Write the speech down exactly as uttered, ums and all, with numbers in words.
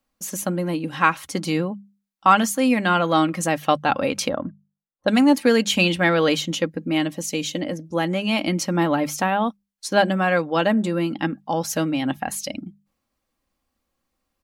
this is something that you have to do, honestly, you're not alone because I felt that way too. Something that's really changed my relationship with manifestation is blending it into my lifestyle so that no matter what I'm doing, I'm also manifesting.